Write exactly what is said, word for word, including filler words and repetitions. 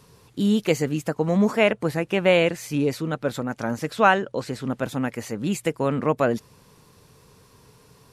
y que se vista como mujer, pues hay que ver si es una persona transexual o si es una persona que se viste con ropa del